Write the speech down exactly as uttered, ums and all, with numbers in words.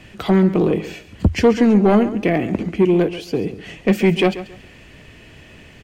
Common belief. Children won't gain computer literacy if you just